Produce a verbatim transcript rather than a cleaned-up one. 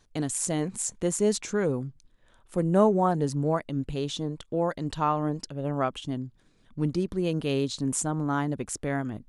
In a sense, this is true, for no one is more impatient or intolerant of interruption when deeply engaged in some line of experiment